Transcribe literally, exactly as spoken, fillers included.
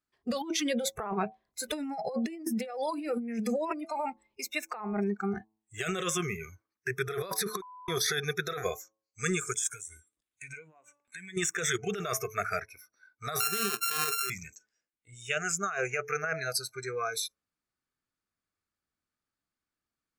Долучення до справи. Цитуємо один з діалогів між Дворніковим і співкамерниками. Я не розумію. Ти підривав цю хуйню, чи не підривав? Мені хоч скажи. Підривав. Ти мені скажи, буде наступ на Харків? Нас звільнять чи не звільнять? Я не знаю, я принаймні на це сподіваюся.